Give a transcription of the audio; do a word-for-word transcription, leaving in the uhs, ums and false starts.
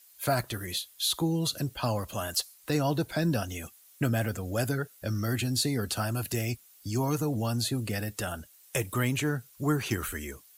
Factories, schools, and power plants, they all depend on you. No matter the weather, emergency, or time of day, you're the ones who get it done. At Grainger, we're here for you